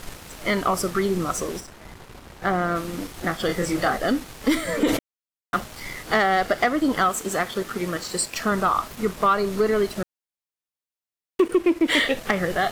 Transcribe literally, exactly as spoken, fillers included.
and also breathing muscles. Um, naturally, because you die then. uh, but everything else is actually pretty much just turned off. Your body literally turns off. I heard that.